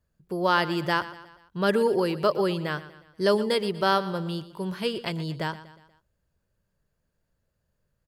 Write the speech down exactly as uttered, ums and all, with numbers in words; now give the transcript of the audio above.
ꯄꯨꯋꯥꯔꯤꯗ ꯃꯔꯨꯑꯣꯏꯕ ꯑꯣꯏꯅ ꯂꯧꯅꯔꯤꯕ ꯃꯃꯤ ꯀꯨꯝꯍꯩ ꯑꯅꯤꯗ